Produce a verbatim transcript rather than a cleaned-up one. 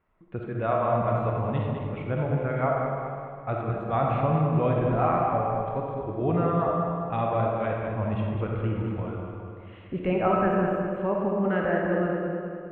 dass wir da waren, als es doch noch nicht die Verschwemmung da gab. Also es waren schon Leute da, auch trotz Corona, aber es war jetzt auch noch nicht übertrieben voll. Ich denke auch, dass es vor Corona da so